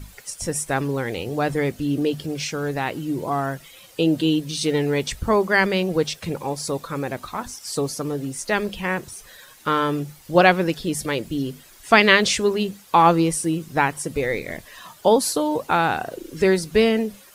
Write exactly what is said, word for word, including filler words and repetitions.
to STEM learning, whether it be making sure that you are engaged in enriched programming, which can also come at a cost. So some of these STEM camps, um, whatever the case might be, financially, obviously, that's a barrier. Also, uh, there's been